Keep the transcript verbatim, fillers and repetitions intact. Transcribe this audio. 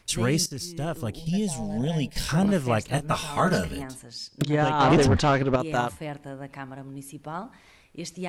racist stuff. Like, he is really kind of like at the heart of it. Yeah, like, they were talking about that.